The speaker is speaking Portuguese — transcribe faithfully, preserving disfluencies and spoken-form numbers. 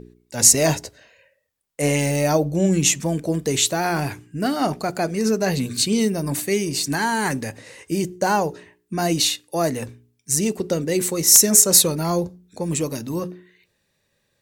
tá certo? É, alguns vão contestar, não, com a camisa da Argentina não fez nada e tal, mas olha, Zico também foi sensacional como jogador.